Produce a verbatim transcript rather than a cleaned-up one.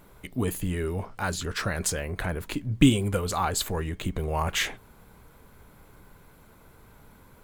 with you as you're trancing, kind of keep being those eyes for you, keeping watch.